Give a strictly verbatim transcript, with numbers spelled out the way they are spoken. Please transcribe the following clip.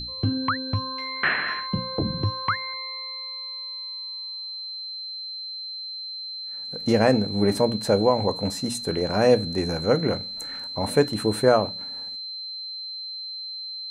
Irène, vous voulez sans doute savoir en quoi consistent les rêves des aveugles. En fait, il faut faire